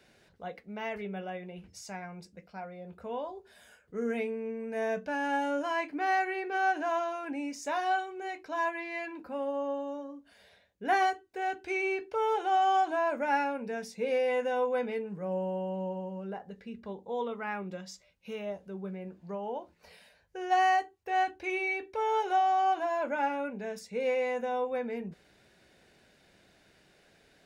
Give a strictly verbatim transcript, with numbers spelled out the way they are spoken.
like Mary Maloney, sound the clarion call. Ring the bell like Mary Maloney, sound the clarion call. Let the people all around us hear the women roar. Let the people all around us hear the women roar. Let the people all around us hear the women roar.